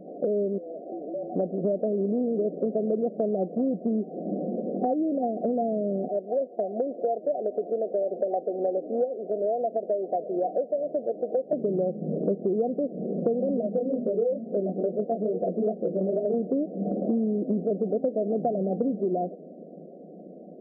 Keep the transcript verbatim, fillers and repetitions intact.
eh, la Societat Linides, convenios con la CUTI. Hay una, una apuesta muy fuerte a lo que tiene que ver con la tecnología y generar la oferta educativa. Eso hace, por supuesto, que los estudiantes tengan mayor interés en las propuestas educativas que genera U T I y, y por supuesto, que aumenta la matrícula.